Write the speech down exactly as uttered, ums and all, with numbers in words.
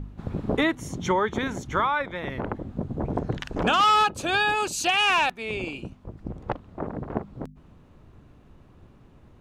It's George's Drive-In. Not too shabby.